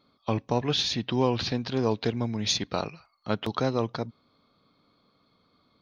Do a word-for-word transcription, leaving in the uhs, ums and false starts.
El poble se situa al centre del terme municipal, a tocar del Cap de Creus.